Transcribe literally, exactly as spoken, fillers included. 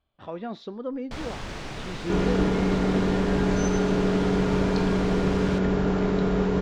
好像什么都没做，其实。